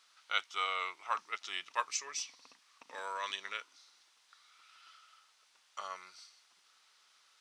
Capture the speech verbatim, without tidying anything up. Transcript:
at the hard at the department stores or on the internet. Um,